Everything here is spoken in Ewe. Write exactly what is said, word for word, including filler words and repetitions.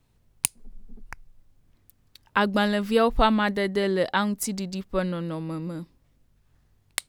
Agbalẽviawo ƒe amadede le aŋutiɖiɖi ƒe nɔnɔme me.